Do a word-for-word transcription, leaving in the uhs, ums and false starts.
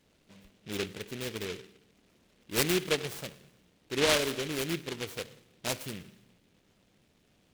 உங்களுக்கு பிரச்சனையே கிடையாது. எனி ப்ரொஃபஷன், திருவாதிரைக்கு வந்து எனி ப்ரொஃபஸர் மேக்ஸிமம்